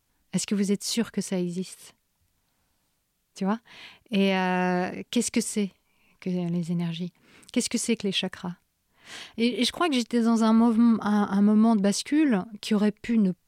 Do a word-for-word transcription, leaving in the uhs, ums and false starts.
Est-ce que vous êtes sûr que ça existe ? Tu vois ? Et euh, qu'est-ce que c'est que les énergies ? Qu'est-ce que c'est que les chakras ? et, et je crois que j'étais dans un, mov- un, un moment de bascule qui aurait pu ne